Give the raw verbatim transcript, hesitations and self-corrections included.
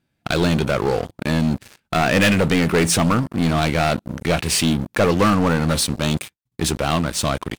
I landed that role, and uh, it ended up being a great summer. You know, I got got to see, got to learn what an investment bank is about. I saw equity